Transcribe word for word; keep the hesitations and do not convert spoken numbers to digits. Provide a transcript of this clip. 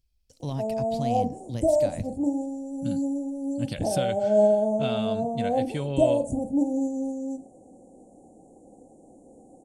like a plan. Let's go. Mm. Okay, so um, you know, if you're